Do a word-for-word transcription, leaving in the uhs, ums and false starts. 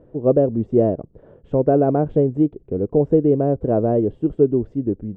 Robert Bussière. Chantal Lamarche indique que le Conseil des maires travaille sur ce dossier depuis